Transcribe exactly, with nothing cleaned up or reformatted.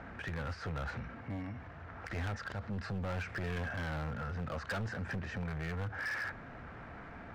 Prägers zu lassen. Mhm. Die Herzklappen zum Beispiel äh, sind aus ganz empfindlichem Gewebe.